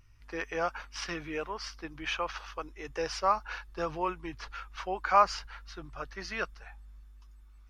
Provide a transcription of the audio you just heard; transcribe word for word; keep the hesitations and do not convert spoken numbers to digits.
er Severus, den Bischof von Edessa, der wohl mit Phocas sympathisierte.